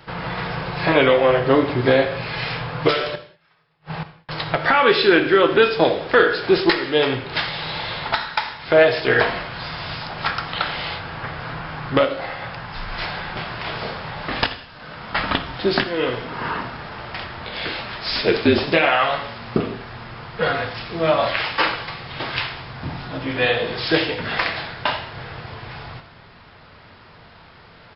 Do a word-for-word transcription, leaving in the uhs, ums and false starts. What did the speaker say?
And I don't want to go through that. But I probably should have drilled this hole first. This would have been faster. But just gonna set this down. Alright, well, I'll do that in a second.